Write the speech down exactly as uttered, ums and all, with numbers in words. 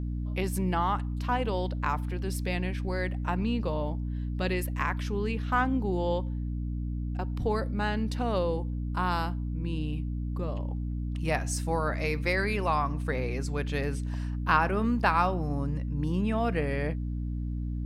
is not titled after the Spanish word amigo, but is actually Hangul, a portmanteau, amigo. Yes, for a very long phrase, which is arum daun minyorer